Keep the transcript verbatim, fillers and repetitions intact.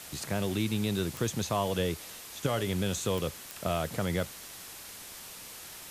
It's kind of leading into the Christmas holiday starting in Minnesota uh, coming up